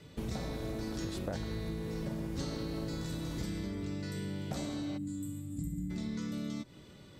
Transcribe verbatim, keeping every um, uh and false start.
Respect.